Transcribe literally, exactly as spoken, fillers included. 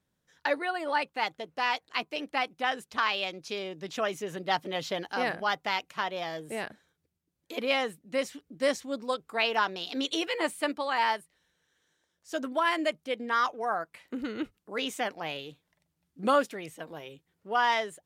I really like that, that, that I think that does tie into the choices and definition of yeah. what that cut is. Yeah. It is. This this would look great on me. I mean, even as simple as, so the one that did not work mm-hmm. recently, most recently, was